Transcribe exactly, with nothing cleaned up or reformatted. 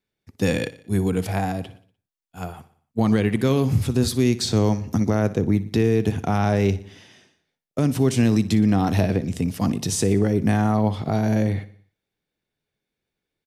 that we would have had uh, one ready to go for this week. So I'm glad that we did. I unfortunately do not have anything funny to say right now. I